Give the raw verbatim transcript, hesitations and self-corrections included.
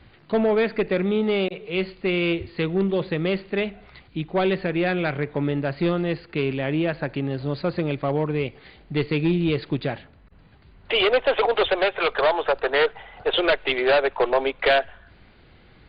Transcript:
¿Cómo ves que termine este segundo semestre y cuáles serían las recomendaciones que le harías a quienes nos hacen el favor de, de seguir y escuchar? Sí, en este segundo semestre lo que vamos a tener es una actividad económica